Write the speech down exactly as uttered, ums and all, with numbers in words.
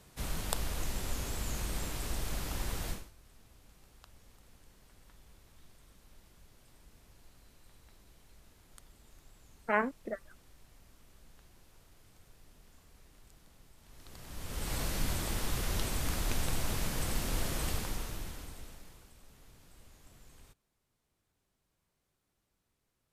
Ah, claro.